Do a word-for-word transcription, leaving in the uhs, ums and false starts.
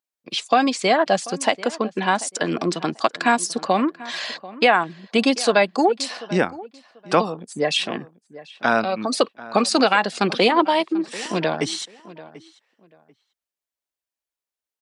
Ich freue mich sehr, dass du Zeit gefunden hast, in unseren Podcast zu kommen. Ja, dir geht's soweit gut? Ja, doch. Oh, sehr schön. Äh, Ähm, kommst du, kommst du gerade von Dreharbeiten? Oder? ich,